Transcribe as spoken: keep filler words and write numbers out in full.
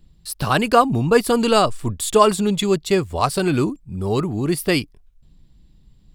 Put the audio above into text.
స్థానిక Mumbai సందుల food stalls నుంచి వచ్చే వాసనలు నోరు ఊరిస్తాయి.